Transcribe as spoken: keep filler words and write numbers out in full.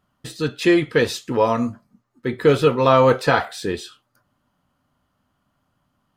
It is the cheapest one because of lower taxes.